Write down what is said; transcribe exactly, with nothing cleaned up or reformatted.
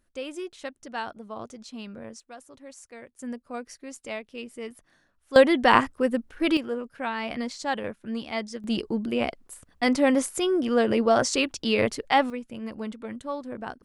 Daisy tripped about the vaulted chambers, rustled her skirts in the corkscrew staircases, flirted back with a pretty little cry and a shudder from the edge of the oubliettes, and turned a singularly well-shaped ear to everything that Winterbourne told her about the